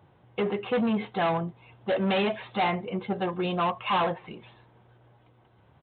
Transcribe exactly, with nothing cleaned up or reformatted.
is a kidney stone that may extend into the renal calyces.